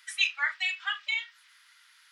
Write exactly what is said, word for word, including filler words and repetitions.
Birthday pumpkin?